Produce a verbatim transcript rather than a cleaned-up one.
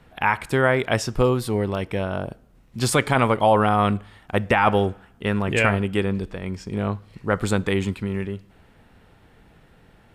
actor, I, I suppose, or like a, just like kind of like all around, I dabble in like yeah. trying to get into things, you know, represent the Asian community.